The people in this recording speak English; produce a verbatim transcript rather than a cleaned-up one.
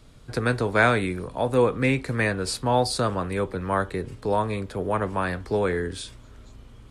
Sentimental value, although it may command a small sum on the open market, belonging to one of my employers.